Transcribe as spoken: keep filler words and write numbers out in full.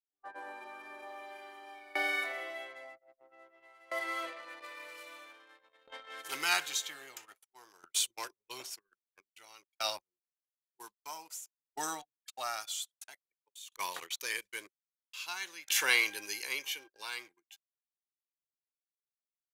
The magisterial reformers, Martin Luther and John Calvin, were both world-class technical scholars. They had been highly trained in the ancient language